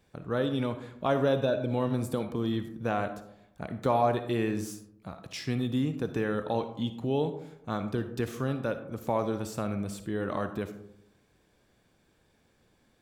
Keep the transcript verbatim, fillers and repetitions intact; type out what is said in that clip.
right? You know, I read that the Mormons don't believe that uh, God is a Trinity, that they're all equal. Um, they're different, that the Father, the Son, and the Spirit are different.